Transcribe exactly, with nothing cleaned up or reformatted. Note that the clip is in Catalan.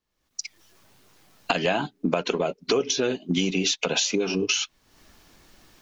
Allà va trobar dotze lliris preciosos.